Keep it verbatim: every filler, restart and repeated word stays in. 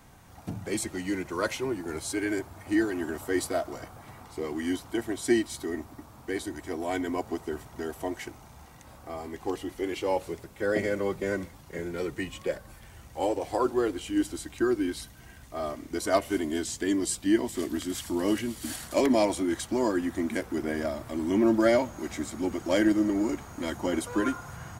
basically unidirectional. You're going to sit in it here and you're going to face that way. So we use different seats to basically to line them up with their, their function. Um, of course, we finish off with the carry handle again and another beach deck. All the hardware that's used to secure these, um, this outfitting is stainless steel, so it resists corrosion. Other models of the Explorer you can get with a, uh, an aluminum rail, which is a little bit lighter than the wood, not quite as pretty.